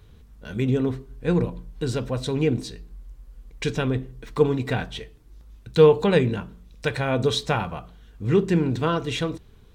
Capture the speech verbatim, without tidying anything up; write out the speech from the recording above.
milionów euro zapłacą Niemcy. Czytamy w komunikacie. To kolejna taka dostawa. W lutym dwa tysiące